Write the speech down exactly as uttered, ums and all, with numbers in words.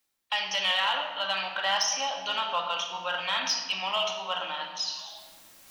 En general, la democràcia dóna poc als governants i molt als governats.